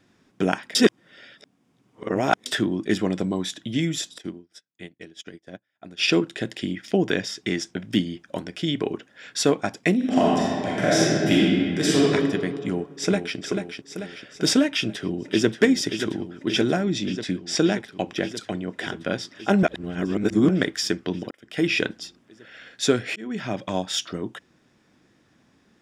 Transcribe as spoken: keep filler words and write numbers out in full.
black. Wrap tool is one of the most used tools in Illustrator, and the shortcut key for this is V on the keyboard. So at any part by pressing V, this will activate your selection selection selection. The selection tool is a basic tool which allows you to select objects on your canvas and make simple modifications. So here we have our stroke.